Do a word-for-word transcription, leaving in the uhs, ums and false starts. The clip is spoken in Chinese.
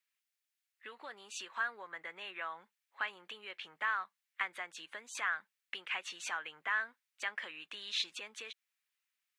如果您喜欢我们的内容，欢迎订阅频道，按赞及分享，并开启小铃铛，将可于第一时间接